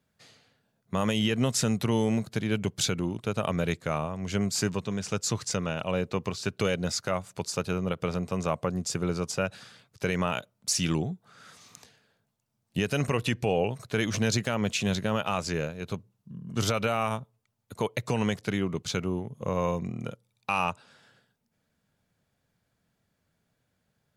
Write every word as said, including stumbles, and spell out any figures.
Máme jedno centrum, který jde dopředu, to je ta Amerika. Můžeme si o tom myslet, co chceme, ale je to prostě, to je dneska v podstatě ten reprezentant západní civilizace, který má sílu. Je ten protipol, který už neříkáme Čína, říkáme Asie. Je to řada jako ekonomik, které jdou dopředu um, a